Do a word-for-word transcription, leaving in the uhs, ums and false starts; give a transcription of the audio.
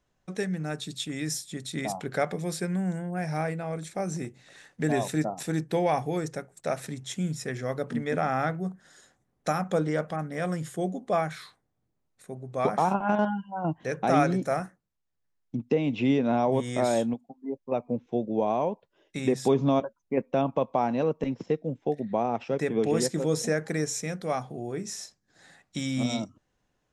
Vou terminar de te, de te Tá, explicar para você não, não errar aí na hora de fazer. Beleza, tá, fri- tá. fritou o arroz, tá, tá fritinho, você joga a primeira Uhum. água, tapa ali a panela em fogo baixo. Fogo Fo- baixo, Ah, detalhe, aí tá? entendi. Na outra, ah, é Isso, no começo lá com fogo alto, isso. depois na hora que você tampa a panela tem que ser com fogo baixo. Olha pra você ver, eu já Depois ia que fazer. você acrescenta o arroz Ah,